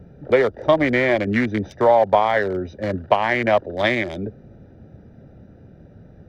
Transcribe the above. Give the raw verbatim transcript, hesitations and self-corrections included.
They are coming in and using straw buyers and buying up land